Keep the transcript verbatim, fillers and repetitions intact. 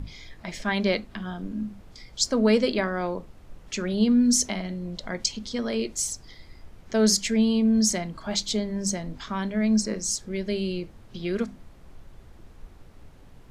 I find it, um, just the way that Yarrow dreams and articulates those dreams and questions and ponderings is really beautiful.